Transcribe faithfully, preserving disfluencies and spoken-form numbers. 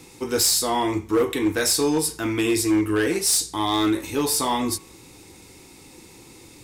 with the song Broken Vessels, Amazing Grace on Hillsong's